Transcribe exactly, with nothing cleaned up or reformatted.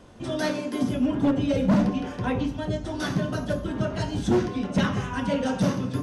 দেশে মূর্খ দিয়ে ভর্তি আর কিসমানে তো মাঠের বাচ্চা তুই তরকারি শুটকি যা আজের